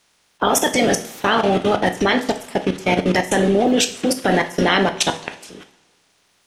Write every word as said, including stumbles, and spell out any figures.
Außerdem ist Fa'arodo als Mannschaftskapitän in der salomonischen Fußballnationalmannschaft aktiv.